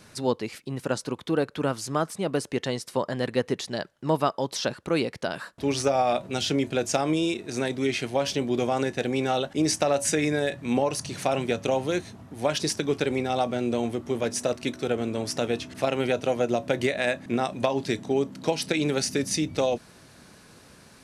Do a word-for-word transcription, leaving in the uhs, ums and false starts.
złotych w infrastrukturę, która wzmacnia bezpieczeństwo energetyczne. Mowa o trzech projektach. Tuż za naszymi plecami znajduje się właśnie budowany terminal instalacyjny morskich farm wiatrowych. Właśnie z tego terminala będą wypływać statki, które będą stawiać farmy wiatrowe dla P G E na Bałtyku. Koszt tej inwestycji to